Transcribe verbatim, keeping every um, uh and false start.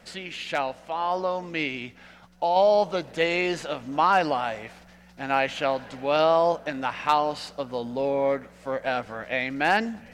shall follow me all the days of my life, and I shall dwell in the house of the Lord forever. Amen.